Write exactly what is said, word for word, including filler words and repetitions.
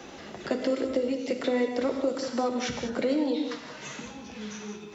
который Давид играет в Roblox бабушку Гренни.